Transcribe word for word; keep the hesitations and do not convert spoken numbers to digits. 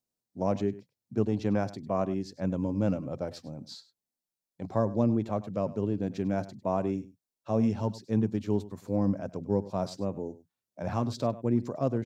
logic, building gymnastic bodies, and the momentum of excellence. In part one, we talked about building a gymnastic body, how he helps individuals perform at the world-class level, and how to stop waiting for others